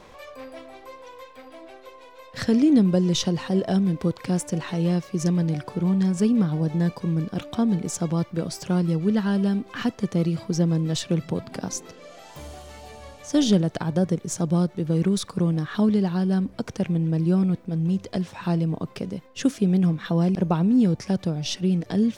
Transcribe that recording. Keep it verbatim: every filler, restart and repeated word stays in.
خلينا نبلش هالحلقة من بودكاست الحياة في زمن الكورونا زي ما عودناكم من أرقام الإصابات بأستراليا والعالم حتى تاريخ وزمن نشر البودكاست. سجلت أعداد الإصابات بفيروس كورونا حول العالم أكثر من مليون وثمانمئة ألف حالة مؤكدة، شوفي منهم حوالي أربعمئة وثلاثة وعشرين ألف